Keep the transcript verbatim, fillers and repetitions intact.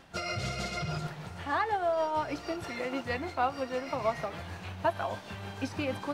Hallo, ich bin's wieder, die Jennifer von Jennifer Rostock. Passt auf, ich gehe jetzt kurz